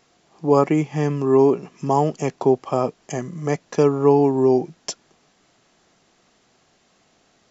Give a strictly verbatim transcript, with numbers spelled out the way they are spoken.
Wareham Road Mount Echo Park and Mackerrow Road